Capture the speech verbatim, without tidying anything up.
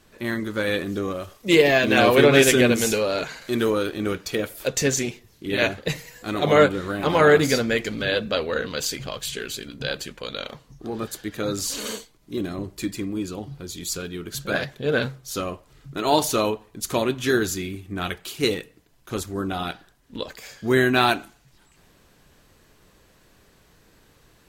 Aaron Gouveia into a yeah. No, know, we don't need to get him into a into a into a tiff, a tizzy. Yeah, yeah. I don't. I'm, want ar- to I'm already going to make him mad by wearing my Seahawks jersey to Dad two point oh. Well, that's because you know two-team weasel, as you said, you would expect. Yeah, you know. So, and also, it's called a jersey, not a kit, because we're not. Look, we're not.